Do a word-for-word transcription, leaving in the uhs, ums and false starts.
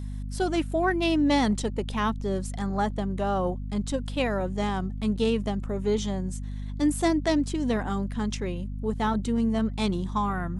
So they four-named men took the captives and let them go, and took care of them, and gave them provisions, and sent them to their own country, without doing them any harm.